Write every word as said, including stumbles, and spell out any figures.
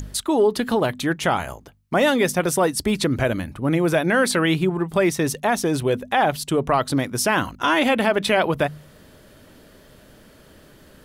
School to collect your child. My youngest had a slight speech impediment. When he was at nursery, he would replace his S's with F's to approximate the sound. I had to have a chat with the